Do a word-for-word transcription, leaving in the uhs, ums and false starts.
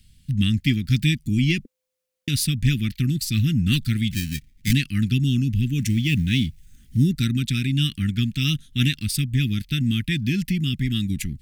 માંગતી વખતે કોઈએ અસભ્ય વર્તણૂક સહન ન કરવી જોઈએ અને અણગમો અનુભવવો જોઈએ નહીં. હું કર્મચારીના અણગમતા અને અસભ્ય વર્તન માટે દિલથી માફી માંગુ છું.